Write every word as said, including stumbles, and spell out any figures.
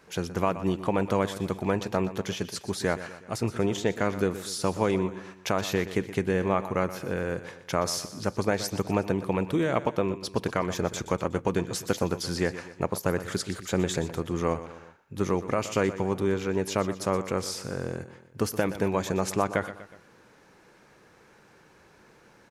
przez dwa dni komentować w tym dokumencie. Tam toczy się dyskusja asynchronicznie, każdy w swoim czasie, kiedy, kiedy ma akurat czas, zapoznaje się z tym dokumentem i komentuje, a potem spotykamy się na przykład, aby podjąć ostateczną decyzję na podstawie tych wszystkich przemyśleń. To dużo, dużo upraszcza i powoduje, że nie trzeba być cały czas dostępnym właśnie na Slackach.